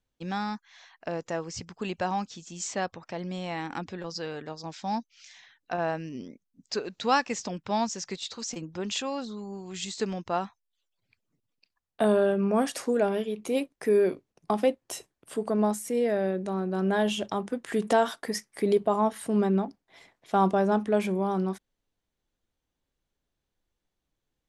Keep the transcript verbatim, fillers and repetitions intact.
les mains. Heu, tu as aussi beaucoup les parents qui disent ça pour calmer un un peu leurs, heu, leurs enfants. Hem, to toi, qu'est-ce que tu penses? Est-ce que tu trouves que c'est une bonne chose ou justement pas? Heu, moi, je trouve la vérité que, en fait, faut commencer, heu, d'un d'un âge un peu plus tard que ce que les parents font maintenant. Enfin, par exemple, là, je vois un enfant